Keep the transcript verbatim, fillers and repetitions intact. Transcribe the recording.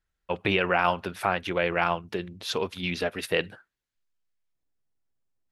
know, be around and find your way around and sort of use everything.